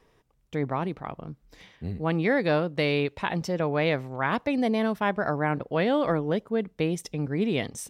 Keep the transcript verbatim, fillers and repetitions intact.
Lewy body problem. Mm. One year ago, they patented a way of wrapping the nanofiber around oil or liquid-based ingredients.